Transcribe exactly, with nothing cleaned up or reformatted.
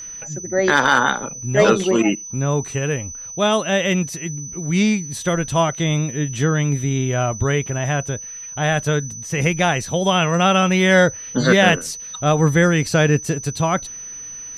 So the great, ah, no, sweet. No kidding. Well, and it, we started talking during the uh, break, and I had to, I had to say, "Hey guys, hold on, we're not on the air yet. uh, we're very excited to, to talk."